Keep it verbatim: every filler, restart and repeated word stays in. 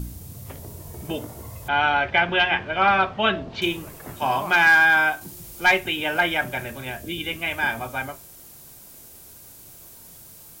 บุกการเมืองอ่ะแล้วก็ปล้นชิงของมาไล่ตีกันไล่ยำกันในพวกเนี้ยวิธีเล่นง่ายมากมาไปมา